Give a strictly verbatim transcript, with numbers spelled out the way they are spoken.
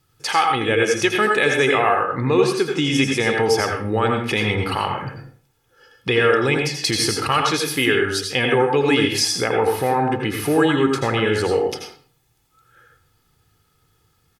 taught me that as different as they are, most of these examples have one thing in common. They are linked to subconscious fears and or beliefs that were formed before you were twenty years old.